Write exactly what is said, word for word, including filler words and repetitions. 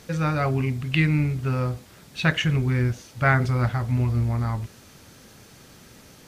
is that I will begin the section with bands that have more than one album.